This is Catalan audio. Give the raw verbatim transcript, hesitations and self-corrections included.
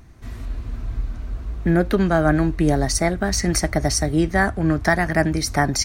No tombaven un pi a la selva sense que de seguida ho notara a gran distància.